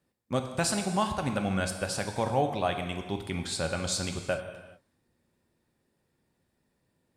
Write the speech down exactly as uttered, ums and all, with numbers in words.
Mutta tässä niinku mahtavinta mun mielestä tässä koko rogueliken niinku tutkimuksessa ja tämmöisessä, niinku, että